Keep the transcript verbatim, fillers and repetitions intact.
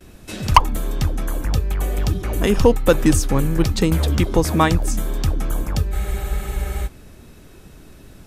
I hope that this one would change people's minds.